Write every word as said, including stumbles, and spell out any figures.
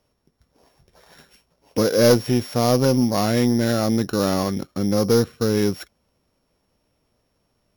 But as he saw them lying there on the ground, another phrase